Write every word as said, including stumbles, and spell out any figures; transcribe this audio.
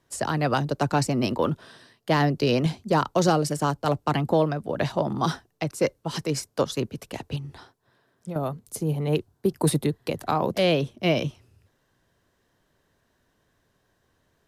se aineenvaihdunta takaisin niin kuin käyntiin. Ja osalla se saattaa olla parin kolmen vuoden homma, että se vaatii tosi pitkää pinnaa. Joo, siihen ei pikkusytykkeet auta. Ei, ei.